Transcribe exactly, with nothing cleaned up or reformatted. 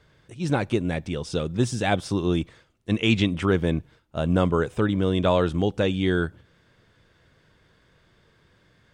He's not getting that deal. So this is absolutely an agent-driven uh, number at thirty million dollars, multi-year.